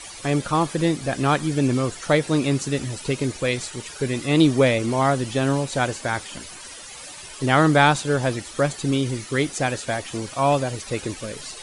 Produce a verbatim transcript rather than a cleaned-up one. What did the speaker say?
I am confident that not even the most trifling incident has taken place which could in any way mar the general satisfaction. And our ambassador has expressed to me his great satisfaction with all that has taken place.